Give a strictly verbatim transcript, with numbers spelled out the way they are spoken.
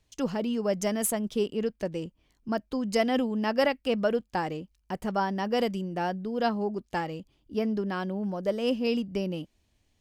ಷ್ಟು ಹರಿಯುವ ಜನಸಂಖ್ಯೆ ಇರುತ್ತದೆ ಮತ್ತು ಜನರು ನಗರಕ್ಕೆ ಬರುತ್ತಾರೆ ಅಥವಾ ನಗರದಿಂದ ದೂರ ಹೋಗುತ್ತಾರೆ ಎಂದು ನಾನು ಮೊದಲೇ ಹೇಳಿದ್ದೇನೆ.